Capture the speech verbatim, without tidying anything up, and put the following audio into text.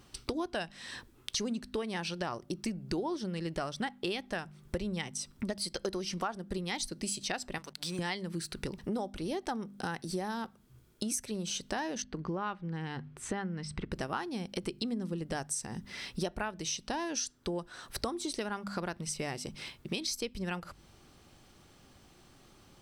что-то, чего никто не ожидал, и ты должен или должна это принять. Да, то есть это, это очень важно принять, что ты сейчас прям вот гениально выступил. Но при этом а, я искренне считаю, что главная ценность преподавания — это именно валидация. Я правда считаю, что в том числе в рамках обратной связи, в меньшей степени в рамках